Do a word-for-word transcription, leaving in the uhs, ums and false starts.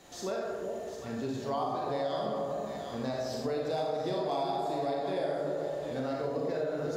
slip, and just drop it down, and that spreads out the gill box, see right there, and then I go look at it